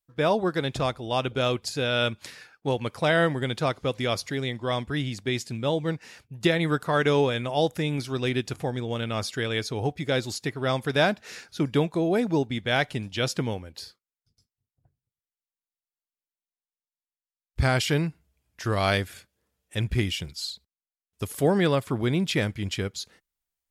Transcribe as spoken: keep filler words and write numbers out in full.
Bell. We're going to talk a lot about, uh, well, McLaren. We're going to talk about the Australian Grand Prix. He's based in Melbourne. Danny Ricciardo and all things related to Formula One in Australia. So I hope you guys will stick around for that. So don't go away. We'll be back in just a moment. Passion, drive, and patience. The formula for winning championships